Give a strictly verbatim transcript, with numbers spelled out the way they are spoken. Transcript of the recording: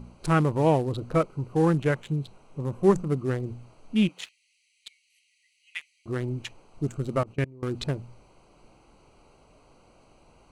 time of all was a cut from four injections of a fourth of a grain each, grain each, which was about January tenth.